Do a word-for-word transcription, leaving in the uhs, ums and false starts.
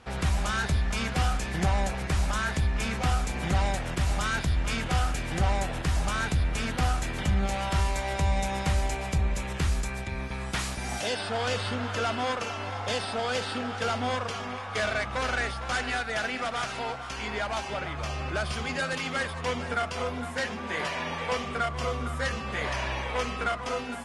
Eso es un clamor, eso es un clamor que recorre España de arriba abajo y de abajo arriba. La subida del I V A es contraproducente, contraproducente, contraproducente.